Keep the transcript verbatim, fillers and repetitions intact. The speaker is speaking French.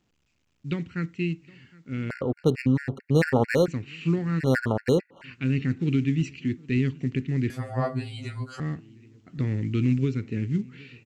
d'emprunter euh, auprès d'une banque néerlandaise, en florin néerlandais, avec un cours de devise qui lui est d'ailleurs complètement défavorable dans de nombreuses interviews.